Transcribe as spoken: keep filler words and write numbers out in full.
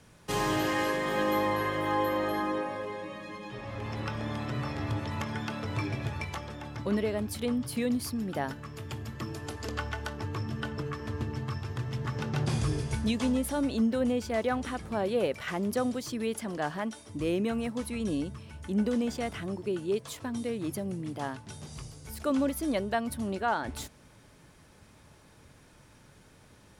오늘의 간추린 주요 뉴스입니다. 뉴기니 섬 인도네시아령 파푸아에 반정부 시위에 참가한 네 명의 호주인이 인도네시아 당국에 의해 추방될 예정입니다. 스콧 모리슨 연방 총리가 추...